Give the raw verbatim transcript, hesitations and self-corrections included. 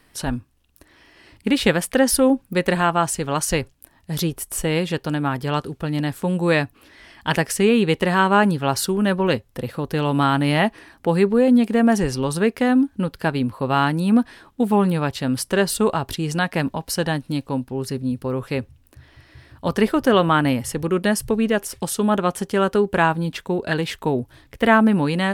Sem. Když je ve stresu, vytrhává si vlasy. Říct si, že to nemá dělat, úplně nefunguje. A tak se její vytrhávání vlasů neboli trichotylománie pohybuje někde mezi zlozvykem, nutkavým chováním, uvolňovačem stresu a příznakem obsedantně kompulzivní poruchy. O trichotylománii si budu dnes povídat s dvacetiosmiletou právničkou Eliškou, která mimo jiné